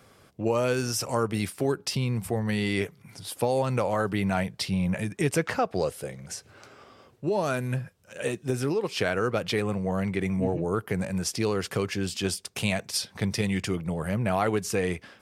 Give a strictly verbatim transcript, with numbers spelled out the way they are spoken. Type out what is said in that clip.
Was R B fourteen for me. It's fallen to R B nineteen. It, it's a couple of things. One, it, there's a little chatter about Jaylen Warren getting more mm-hmm. work, and, and the Steelers coaches just can't continue to ignore him. Now, I would say